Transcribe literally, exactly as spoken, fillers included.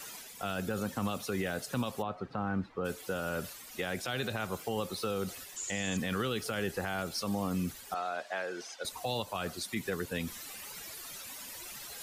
uh, doesn't come up. So yeah, it's come up lots of times, but uh, yeah, excited to have a full episode, and, and really excited to have someone uh, as as qualified to speak to everything.